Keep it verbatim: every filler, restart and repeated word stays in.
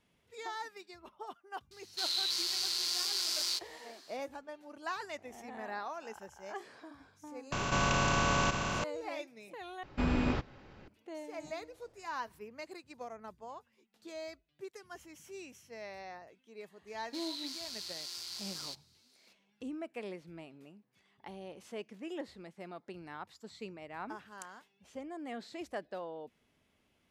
Τι άδει και εγώ νόμιζα ότι είναι κάτι μεγάλο. Ε, θα με μουρλάνετε σήμερα όλες σας, ε. Σελένη. Σελένη Φωτιάδη, μέχρι εκεί μπορώ να πω. Και πείτε μας εσείς, ε, κυρία Φωτιάδη, πού πηγαίνετε. Εγώ είμαι καλεσμένη ε, σε εκδήλωση με θέμα pin-up στο σήμερα. Αχα. Σε ένα νεοσύστατο